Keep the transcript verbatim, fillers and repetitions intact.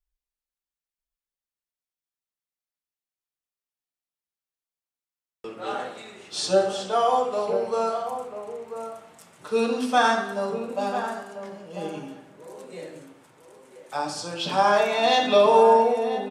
Searched all over, couldn't find nobody. I searched high and low.